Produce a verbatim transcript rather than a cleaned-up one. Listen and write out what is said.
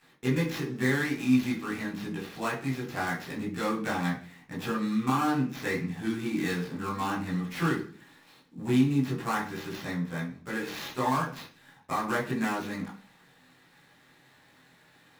it makes it very easy for him to deflect these attacks and to go back and to remind Satan who he is and to remind him of truth. We need to practice the same thing, but it starts by recognizing